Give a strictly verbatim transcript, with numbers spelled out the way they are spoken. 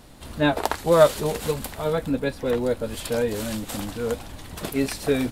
Now, where I, the, I reckon the best way to work, I'll just show you and then you can do it, is to